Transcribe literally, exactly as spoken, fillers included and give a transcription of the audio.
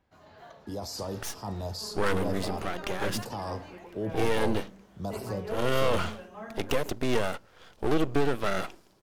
Buasau, hanes, Random Reason Podcast, and uh, it got to be a, a little bit of a